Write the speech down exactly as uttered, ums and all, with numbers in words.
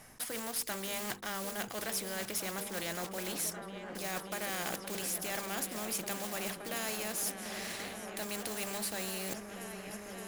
Fuimos también a una otra ciudad que se llama Florianópolis, ya para turistear más, ¿no? Visitamos varias playas, también tuvimos ahí